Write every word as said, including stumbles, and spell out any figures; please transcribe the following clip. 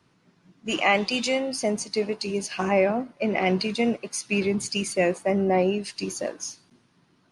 The antigen sensitivity is higher in antigen-experienced T cells than naive T cells.